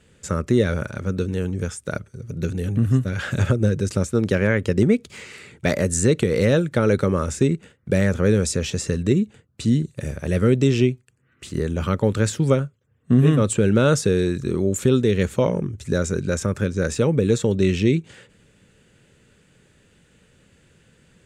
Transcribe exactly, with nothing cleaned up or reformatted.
santé avant de devenir universitaire, avant de devenir universitaire, mm-hmm. avant de, de se lancer dans une carrière académique, ben, elle disait qu'elle, quand elle a commencé, ben, elle travaillait dans un C H S L D, puis euh, elle avait un D G, puis elle le rencontrait souvent. Mm-hmm. Puis, éventuellement, au fil des réformes, puis de la, de la centralisation, ben là, son D G...